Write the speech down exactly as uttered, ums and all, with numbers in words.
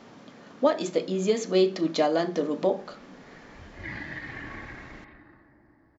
What is the easiest way to Jalan Terubok?